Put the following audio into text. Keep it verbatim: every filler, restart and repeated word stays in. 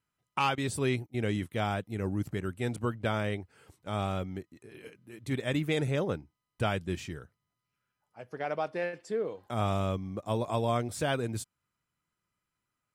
Obviously, you know, you've got, you know, Ruth Bader Ginsburg dying. Um, dude, Eddie Van Halen died this year. I forgot about that, too. Um, al- along, sadly, and this